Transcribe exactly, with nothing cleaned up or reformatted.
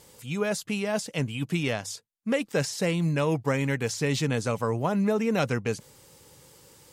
U S P S and U P S. Make the same no-brainer decision as over one million other businesses.